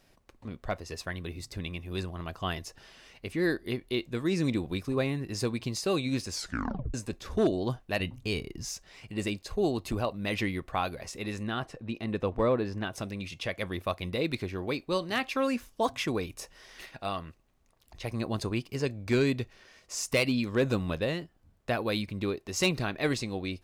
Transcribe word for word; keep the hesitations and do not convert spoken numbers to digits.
let me preface this for anybody who's tuning in who isn't one of my clients. If you're, if, it, the reason we do a weekly weigh-in is so we can still use this as the tool that it is. It is a tool to help measure your progress. It is not the end of the world. It is not something you should check every fucking day because your weight will naturally fluctuate. Um, checking it once a week is a good, steady rhythm with it. That way you can do it the same time every single week